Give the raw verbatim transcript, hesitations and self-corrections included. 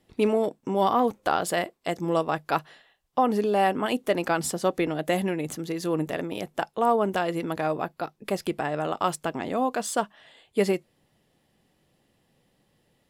niin mua, mua auttaa se, että mulla on vaikka, on silleen, mä oon itteni kanssa sopinut ja tehnyt niitä semmoisia suunnitelmia, että lauantaisin mä käyn vaikka keskipäivällä Astanga joogassa ja sitten